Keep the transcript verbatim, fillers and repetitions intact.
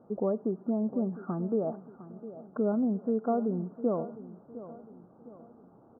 国际先进行列革命最高领袖